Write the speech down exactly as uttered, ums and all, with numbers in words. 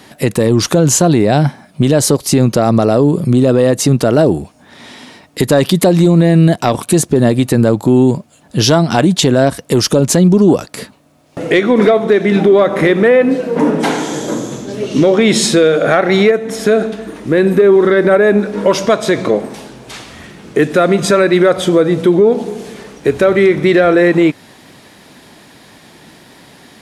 eta Euskal Zalea mila zortziehun hamalau, mila bederatziehun lau. Eta ekitaldi honen aurkezpena egiten dauku Jean Aritxelar Euskaltzainburuak. Egun gaude bilduak hemen, Maurice Harriet Mendeurrenaren ospatzeko. Eta mitzaleri batzu bat ditugu, eta horiek dira lehenik